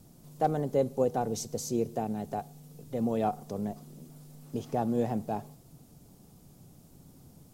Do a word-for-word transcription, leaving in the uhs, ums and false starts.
Tämmöinen temppu ei tarvitse sitten siirtää näitä demoja tuonne mihinkään myöhempään.